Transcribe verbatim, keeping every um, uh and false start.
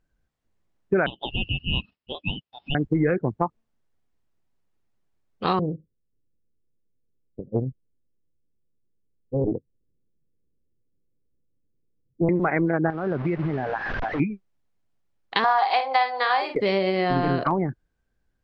Tức là anh thế giới còn sót. Ờ. Ừ. Nhưng mà em đang nói là viên hay là là, là ý? À, em đang nói về uh... nói nha.